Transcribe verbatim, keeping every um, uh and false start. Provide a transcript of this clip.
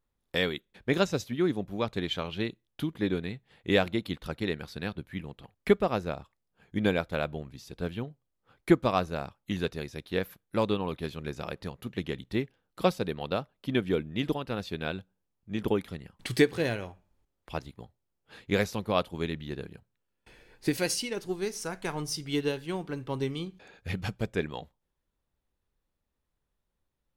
Eh oui. Mais grâce à Studio, ils vont pouvoir télécharger toutes les données et arguer qu'ils traquaient les mercenaires depuis longtemps. Que par hasard, une alerte à la bombe vise cet avion. Que par hasard, ils atterrissent à Kiev, leur donnant l'occasion de les arrêter en toute légalité, grâce à des mandats qui ne violent ni le droit international, ni le droit ukrainien. Tout est prêt alors ? Pratiquement. Il reste encore à trouver les billets d'avion. C'est facile à trouver ça, quarante-six billets d'avion en pleine pandémie ? Eh ben pas tellement.